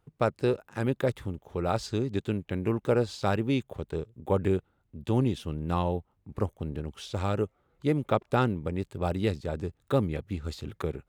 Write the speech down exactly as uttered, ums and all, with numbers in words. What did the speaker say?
پتہٕ امہِ کتھِ ہُنٛد خُلاصہٕ دِتُن ٹنڈولکرس ساروٕے کھۅتہٕ گۅڈٕ دھونی سُنٛد ناو برونہہ کُن دِنُک سہارٕ، ییمۍ کپتان بٔنِتھ واریاہ زیادٕ کامیٲبی حٲصِل کٔر۔